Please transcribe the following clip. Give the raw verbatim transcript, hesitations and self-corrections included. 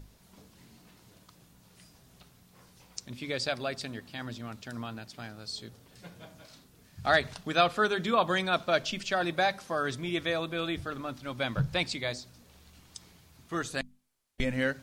And if you guys have lights on your cameras, you want to turn them on, that's fine. Let's do. All right. Without further ado, I'll bring up uh, Chief Charlie Beck for his media availability for the month of November. Thanks, you guys. First, thank you for being here.